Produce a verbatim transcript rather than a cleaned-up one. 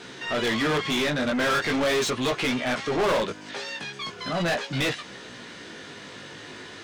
uh, their European and American ways of looking at the world. And on that myth